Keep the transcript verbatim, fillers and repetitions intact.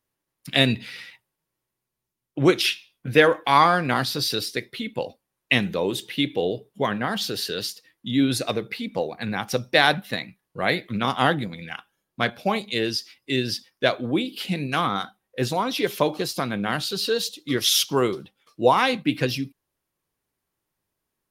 And which there are narcissistic people, and those people who are narcissists use other people, and that's a bad thing, right? I'm not arguing that. My point is, is that we cannot, as long as you're focused on a narcissist, you're screwed. Why? Because you